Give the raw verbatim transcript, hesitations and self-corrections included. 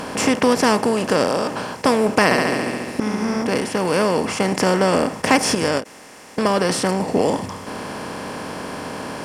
去多照顾一个动物伴。嗯，对，所以我又选择了开启了猫的生活。